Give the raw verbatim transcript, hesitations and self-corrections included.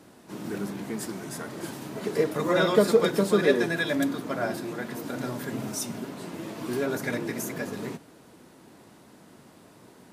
de las diligencias necesarias. Eh, Procurador, el caso, ¿se, puede, el caso ¿se podría de... tener elementos para asegurar que se trata de un feminicidio? ¿Cuáles son las características de ley?